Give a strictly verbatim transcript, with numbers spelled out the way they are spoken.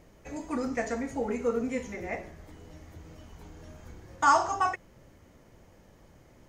उकडून त्याच्या मी फोडी करून घेतलेल्या आहेत. पाव कपा